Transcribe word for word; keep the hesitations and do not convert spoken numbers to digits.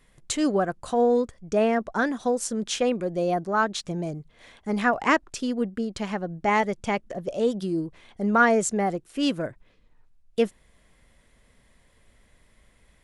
too, what a cold, damp, unwholesome chamber they had lodged him in, and how apt he would be to have a bad attack of ague and miasmatic fever. If